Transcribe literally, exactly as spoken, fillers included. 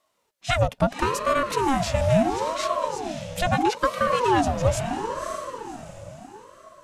Život podcastera přináší nejrůznější výzvy, třeba když odpovědi nezou zasnou.